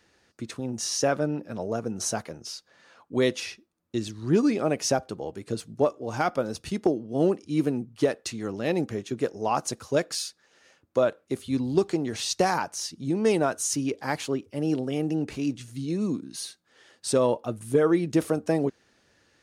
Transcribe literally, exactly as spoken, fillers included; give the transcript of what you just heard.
between seven and eleven seconds, which is really unacceptable, because what will happen is people won't even get to your landing page. You'll get lots of clicks, but if you look in your stats, you may not see actually any landing page views. So a very different thing.